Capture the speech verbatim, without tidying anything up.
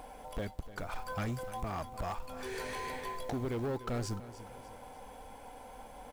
Pepka, ay papá, cubrebocas.